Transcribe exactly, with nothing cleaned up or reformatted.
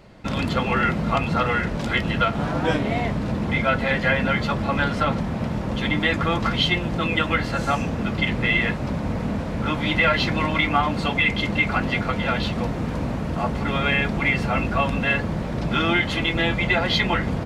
은총을 감사를 드립니다. 네. 우리가 대자연을 접하면서 주님의 그 크신 능력을 새삼 느낄 때에 그 위대하심을 우리 마음속에 깊이 간직하게 하시고 앞으로의 우리 삶 가운데 늘 주님의 위대하심을